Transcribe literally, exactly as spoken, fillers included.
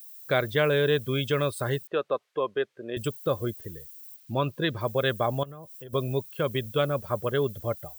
କାର୍ଯ୍ୟାଳୟରେ ଦୁଇ ଜଣ ସାହିତ୍ୟ ତତ୍ତ୍ୱବିତ୍ ନିଯୁକ୍ତ ହୋଇଥିଲେ, ମନ୍ତ୍ରୀ ଭାବରେ ବାମନ ଏବଂ ମୁଖ୍ୟ ବିଦ୍ୱାନ ଭାବରେ ଉଦ୍ଭଟ ।